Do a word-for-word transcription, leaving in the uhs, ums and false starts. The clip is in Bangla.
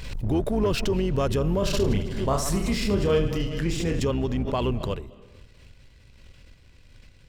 গোকুল অষ্টমী বা জন্মাষ্টমী বা শ্রীকৃষ্ণ জয়ন্তী কৃষ্ণের জন্মদিন পালন করে।